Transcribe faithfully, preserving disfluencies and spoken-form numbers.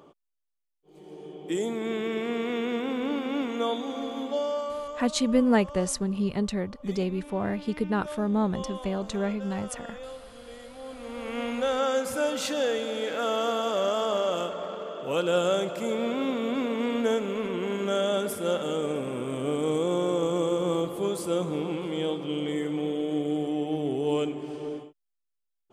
Had she been like this when he entered the day before, he could not for a moment have failed to recognize her.